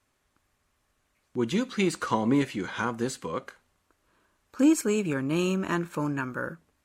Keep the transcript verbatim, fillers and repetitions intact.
Would you please call me if you have this book? Please leave your name and phone number.